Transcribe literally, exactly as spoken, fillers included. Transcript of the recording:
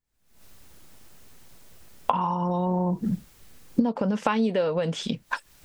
哦，那可能翻译的问题。